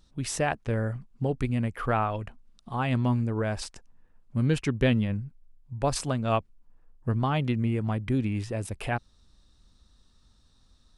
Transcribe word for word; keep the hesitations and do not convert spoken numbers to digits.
We sat there, moping in a crowd, I among the rest, when Mister Benyon, bustling up, reminded me of my duties as a captain.